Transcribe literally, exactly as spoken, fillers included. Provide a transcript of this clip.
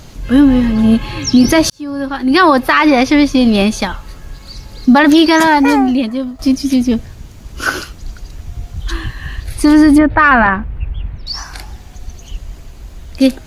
不用不用，你你再修的话，你看我扎起来是不是脸小？你把它劈开了，那脸就就就就就，是不是就大了？给。